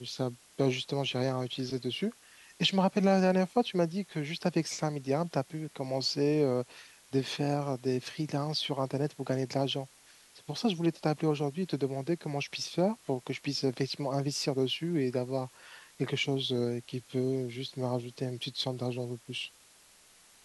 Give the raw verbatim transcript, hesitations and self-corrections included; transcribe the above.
Ça, bah, justement, j'ai rien à utiliser dessus. Et je me rappelle la dernière fois, tu m'as dit que juste avec cinq mille dirhams, tu as pu commencer euh, de faire des freelances sur Internet pour gagner de l'argent. C'est pour ça que je voulais t'appeler aujourd'hui et te demander comment je puisse faire pour que je puisse effectivement investir dessus et d'avoir quelque chose euh, qui peut juste me rajouter une petite somme d'argent de plus.